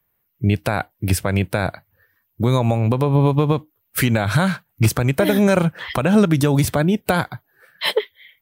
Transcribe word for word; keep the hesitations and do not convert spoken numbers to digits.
Nita, Gispanita. Gue ngomong beb beb beb beb Vina, hah? Gispanita denger. Padahal lebih jauh Gispanita.